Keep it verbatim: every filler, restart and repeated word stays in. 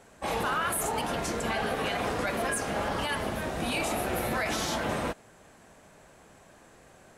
Fast to the kitchen table if you're going to have breakfast. You're going to cook beautiful, fresh